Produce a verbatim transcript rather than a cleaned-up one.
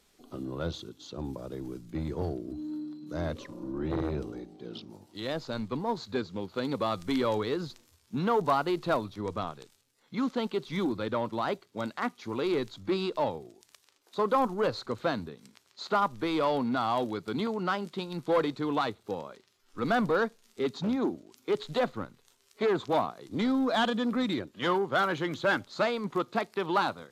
Unless it's somebody with B O. That's really dismal. Yes, and the most dismal thing about B O is nobody tells you about it. You think it's you they don't like when actually it's B O. So don't risk offending. Stop B O now with the new nineteen forty-two Lifebuoy. Remember, it's new. It's different. Here's why. New added ingredient. New vanishing scent. Same protective lather.